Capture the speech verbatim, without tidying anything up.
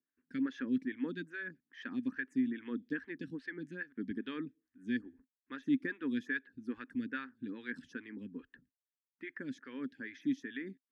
כמה שעות ללמוד את זה, שעה וחצי ללמוד טכנית איך עושים את זה, ובגדול, זהו. מה שהיא כן דורשת, זו התמדה לאורך שנים רבות. תיק ההשקעות האישי שלי